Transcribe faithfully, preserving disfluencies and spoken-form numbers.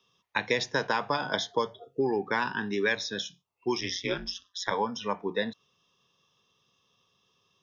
Aquesta tapa es pot col·locar en diverses posicions segons la potència.